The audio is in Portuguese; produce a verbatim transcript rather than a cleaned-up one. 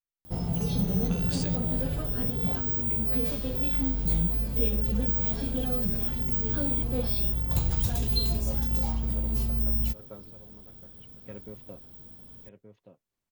글쎄. Terapeuta. Terapeuta.